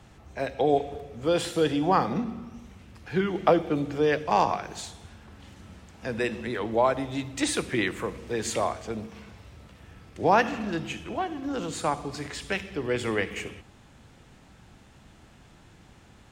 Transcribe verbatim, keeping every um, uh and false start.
Uh, or verse thirty-one, who opened their eyes? And then, you know, why did he disappear from their sight? And why didn't the why didn't the disciples expect the resurrection?